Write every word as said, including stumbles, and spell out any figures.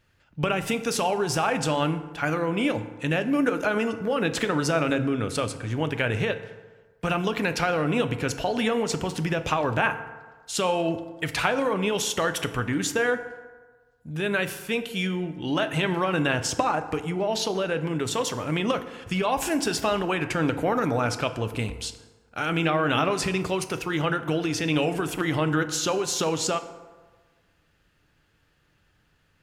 But I think this all resides on Tyler O'Neill and Edmundo. I mean, one, it's going to reside on Edmundo Sosa because you want the guy to hit. But I'm looking at Tyler O'Neill because Paul DeJong was supposed to be that power bat. So if Tyler O'Neill starts to produce there, then I think you let him run in that spot, but you also let Edmundo Sosa run. I mean, look, the offense has found a way to turn the corner in the last couple of games. I mean, Arenado's hitting close to three hundred. Goldie's hitting over three hundred. So is Sosa.